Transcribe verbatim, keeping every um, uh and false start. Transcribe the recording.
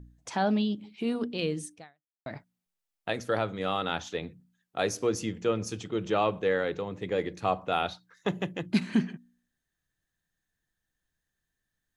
Tell me, who is Gareth Moore? Thanks for having me on, Aisling. I suppose you've done such a good job there. I don't think I could top that.